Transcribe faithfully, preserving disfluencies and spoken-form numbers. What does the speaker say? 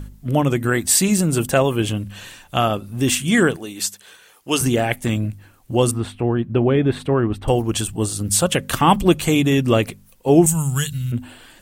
one of the great seasons of television uh, this year, at least, was the acting, was the story, the way the story was told, which is was in such a complicated, like overwritten